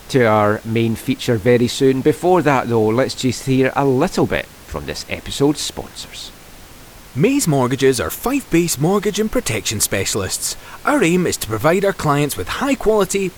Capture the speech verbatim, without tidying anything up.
to our main feature very soon. Before that though, let's just hear a little bit from this episode's sponsors. Maze Mortgages are Fife-based mortgage and protection specialists. Our aim is to provide our clients with high quality,